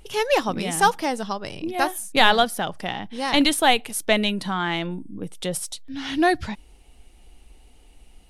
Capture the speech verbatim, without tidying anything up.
It can be a hobby. Yeah. Self-care is a hobby. Yeah. That's yeah, I love self-care. Yeah. And just like spending time with just no, no pressure.